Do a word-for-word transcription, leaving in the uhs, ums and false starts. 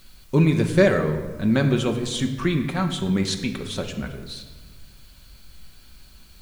Only the Pharaoh and members of his Supreme Council may speak of such matters.